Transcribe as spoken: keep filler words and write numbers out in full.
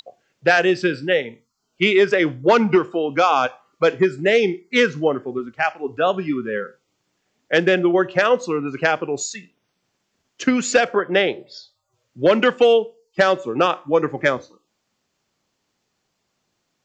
That is his name. He is a wonderful God, but his name is wonderful. There's a capital W there. And then the word Counselor, there's a capital C. Two separate names. Wonderful Counselor, not Wonderful Counselor.